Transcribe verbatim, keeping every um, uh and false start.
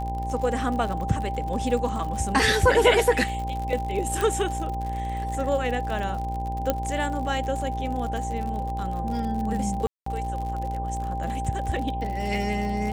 そこでハンバーガーも食べてもう昼ご飯も済ませて行くっていうそうそうそうすごいだからどちらのバイト先も私もあの美味しいドイツも食べてました働いた後に。えー